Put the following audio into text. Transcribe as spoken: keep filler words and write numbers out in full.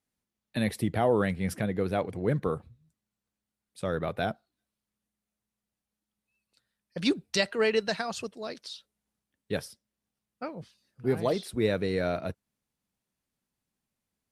N X T Power Rankings kind of goes out with a whimper. Sorry about that. Have you decorated the house with lights? Yes. Oh, we nice. have lights. We have a, uh, a